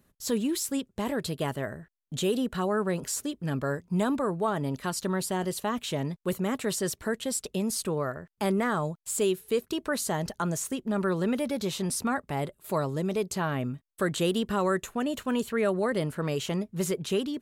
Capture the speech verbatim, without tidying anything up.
so you sleep better together. J D Power ranks Sleep Number number one in customer satisfaction with mattresses purchased in-store. And now, save fifty percent on the Sleep Number Limited Edition Smart Bed for a limited time. For J D Power twenty twenty-three award information, visit j d